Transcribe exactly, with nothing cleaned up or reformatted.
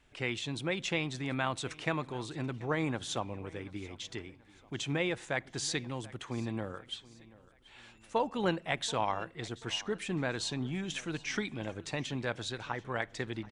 Medications may change the amounts of chemicals in the brain of someone with A D H D, which may affect the signals between the nerves. Focalin X R is a prescription medicine used for the treatment of attention deficit hyperactivity